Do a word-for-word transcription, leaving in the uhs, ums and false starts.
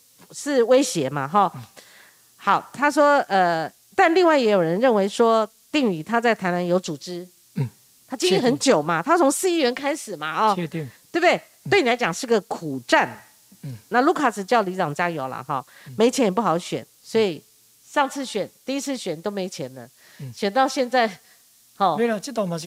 是威胁嘛，哈。好，他说呃，但另外也有人认为说，定宇他在台南有组织，嗯，他经营很久嘛，他从四亿元开始嘛，哦，确定，对不对？嗯、对你来讲是个苦战，嗯，那卢卡斯叫里长加油了哈，没钱也不好选，所以上次选第一次选都没钱了，嗯、选到现在，好、哦，没了，这倒嘛是